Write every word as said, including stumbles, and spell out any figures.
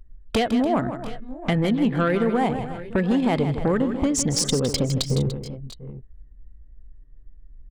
Get more. And then he hurried away, for he had important business to attend to.